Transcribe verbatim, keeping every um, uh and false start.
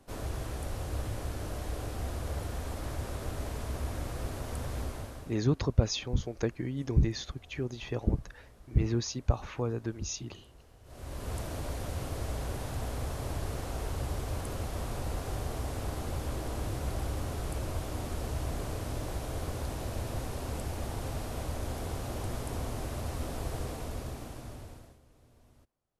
Les autres patients sont accueillis dans des structures différentes, mais aussi parfois à domicile.